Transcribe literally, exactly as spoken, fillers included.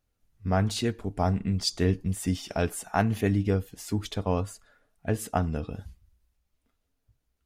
Manche Probanden stellten sich als anfälliger für Sucht heraus als andere.